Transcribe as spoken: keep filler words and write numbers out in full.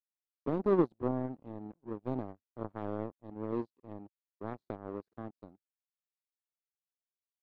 Blanco was born in Ravenna, Ohio, and raised in Wausau, Wisconsin.